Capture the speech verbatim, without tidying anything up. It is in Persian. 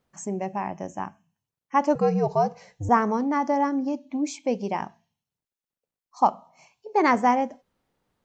تقسیم بپردازم. حتی گاهی اوقات زمان ندارم یه دوش بگیرم. خب این به نظرت